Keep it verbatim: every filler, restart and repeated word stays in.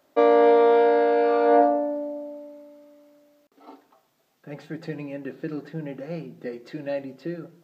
Thanks for tuning in to Fiddle Tune a Day, Day two ninety-two.